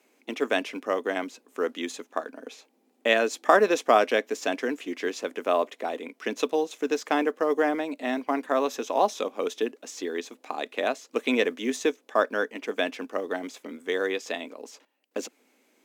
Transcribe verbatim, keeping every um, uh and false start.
intervention programs for abusive partners. As part of this project, the Center and Futures have developed guiding principles for this kind of programming, and Juan Carlos has also hosted a series of podcasts looking at abusive partner intervention programs from various angles. As